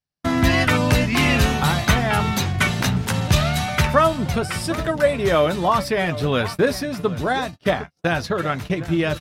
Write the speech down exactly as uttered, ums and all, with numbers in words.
From Pacifica Radio in Los Angeles, this is the BradCast, as heard on K P F